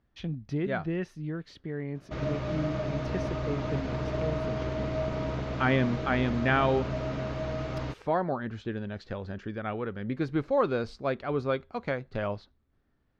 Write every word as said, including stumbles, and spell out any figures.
Did yeah. this, your experience, make you anticipate the next Tales entry? I am, I am now far more interested in the next Tales entry than I would have been, because before this, like, I was like, okay, Tales.